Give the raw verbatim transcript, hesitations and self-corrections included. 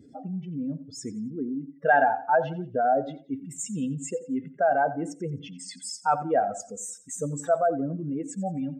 atendimento, segundo ele, trará agilidade, eficiência e evitará desperdícios. Abre aspas. Estamos trabalhando nesse momento